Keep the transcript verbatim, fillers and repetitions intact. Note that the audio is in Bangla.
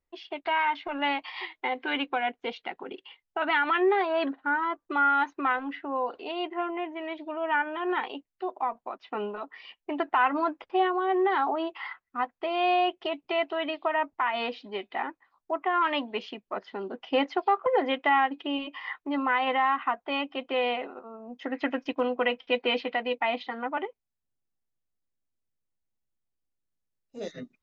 সেটা আসলে আহ, তৈরি করার চেষ্টা করি। তবে আমার না এই ভাত মাছ মাংস এই ধরনের জিনিসগুলো রান্না না একটু অপছন্দ। কিন্তু তার মধ্যে আমার না ওই হাতে কেটে তৈরি করা পায়েস যেটা, ওটা অনেক বেশি পছন্দ। খেয়েছো কখনো যেটা আর কি, যে মায়েরা হাতে কেটে উম, ছোট ছোট চিকন করে কেটে সেটা দিয়ে পায়েস রান্না করে? হ্যাঁ,